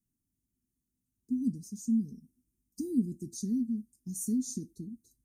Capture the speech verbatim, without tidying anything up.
Погодився Шумило. Тої в Витичеві, а сей ще тут.